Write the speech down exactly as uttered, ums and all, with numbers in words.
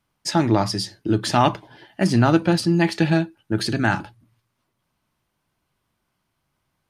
Sunglasses, looks up as another person next to her looks at a map.